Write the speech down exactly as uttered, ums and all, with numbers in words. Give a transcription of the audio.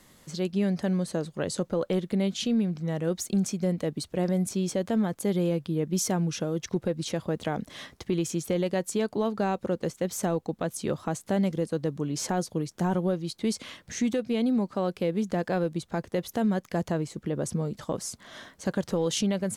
რეგიონთან მოსაზღვრე სოფელ ერგნეთში მიმდინარეობს ინციდენტების პრევენციისა და მათზე რეაგირების სამუშაო ჯგუფების შეხვედრა. თბილისის დელეგაცია კვლავ გააპროტესტებს საოკუპაციო ხაზთან ეგრეთ წოდებული საზღვრის დარღვევისთვის მშვიდობიანი მოქალაქეების დაკავების ფაქტებს და მათ გათავისუფლებას მოითხოვს. საქართველოს შინაგან